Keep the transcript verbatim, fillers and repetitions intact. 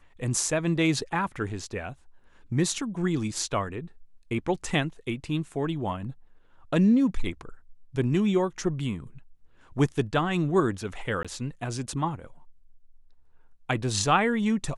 and seven days after his death, Mister Greeley started, April tenth, eighteen forty-one, a new paper, the New York Tribune, with the dying words of Harrison as its motto: "I desire you to